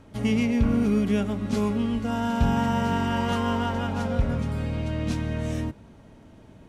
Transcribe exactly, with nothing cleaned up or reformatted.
기울여 본다.